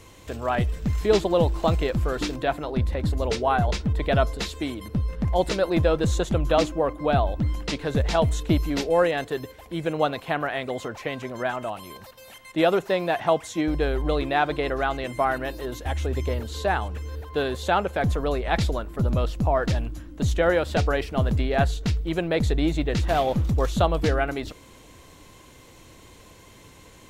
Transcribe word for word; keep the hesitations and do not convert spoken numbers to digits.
and right. Feels a little clunky at first and definitely takes a little while to get up to speed. Ultimately though, this system does work well because it helps keep you oriented even when the camera angles are changing around on you. The other thing that helps you to really navigate around the environment is actually the game's sound. The sound effects are really excellent for the most part, and the stereo separation on the D S even makes it easy to tell where some of your enemies